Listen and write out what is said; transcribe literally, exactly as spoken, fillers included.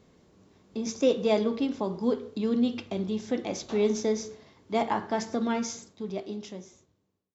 Instead they are looking for good unique and different experiences that are customised to their interests